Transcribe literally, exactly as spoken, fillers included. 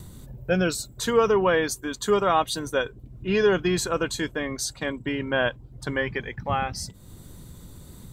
Then there's two other ways, there's two other options that either of these other two things can be met to make it a class